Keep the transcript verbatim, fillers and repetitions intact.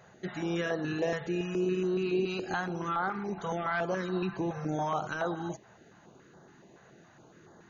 هي التي أنعمت عليكم وأوفوا